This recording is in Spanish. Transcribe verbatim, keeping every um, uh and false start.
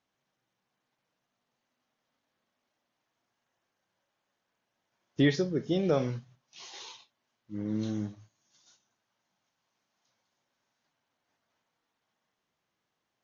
Tears of the Kingdom. Mm,